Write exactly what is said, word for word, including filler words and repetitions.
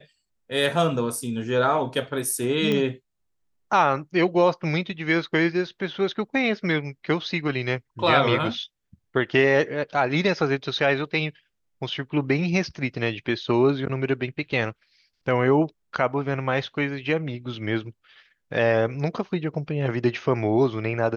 é Randall, assim, no geral, quer Hum, aparecer? Ah, eu gosto muito de ver as coisas das pessoas que eu conheço mesmo, que eu sigo ali, né? De Claro, aham. amigos. Porque é, ali nessas redes sociais eu tenho um círculo bem restrito, né? De pessoas e o número é bem pequeno. Então eu acabo vendo mais coisas de amigos mesmo. É, nunca fui de acompanhar a vida de famoso, nem nada